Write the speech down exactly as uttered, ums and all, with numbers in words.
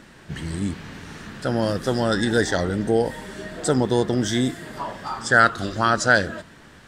便宜，这么这么一个小人锅，这么多东西，加同花菜。